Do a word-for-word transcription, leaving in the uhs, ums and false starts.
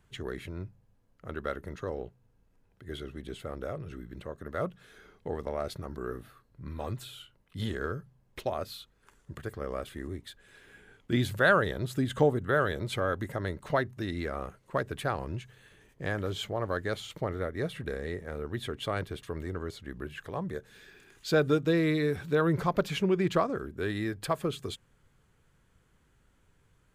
situation under better control. Because as we just found out, and as we've been talking about over the last number of months, year plus, and particularly the last few weeks, these variants, these COVID variants, are becoming quite the uh, quite the challenge. And as one of our guests pointed out yesterday, a research scientist from the University of British Columbia said that they they're in competition with each other. The toughest, the